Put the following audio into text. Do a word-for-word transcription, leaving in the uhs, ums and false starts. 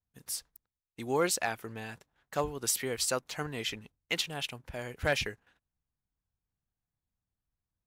The war's aftermath, coupled with the spirit of self-determination, international pressure,